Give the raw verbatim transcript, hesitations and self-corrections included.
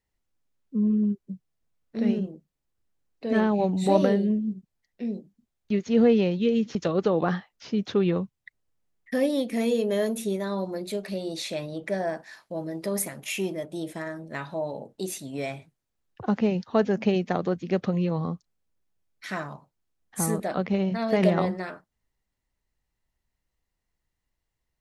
嗯，对。嗯，对，那我我所以们嗯。有机会也约一起走走吧，去出游。可以，可以，没问题。那我们就可以选一个我们都想去的地方，然后一起约。OK，或者可以找多几个朋友哦。好，是好的，，OK，那我一个人再聊。呢。